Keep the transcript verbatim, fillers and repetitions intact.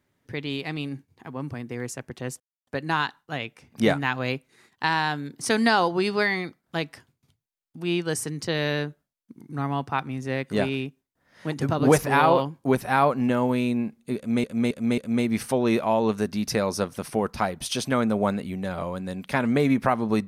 pretty, I mean, at one point they were separatists, but not like yeah. in that way. Um, so no, we weren't like, we listened to normal pop music. Yeah. We went to public without, school. Without knowing may, may, may, maybe fully all of the details of the four types, just knowing the one that you know, and then kind of maybe probably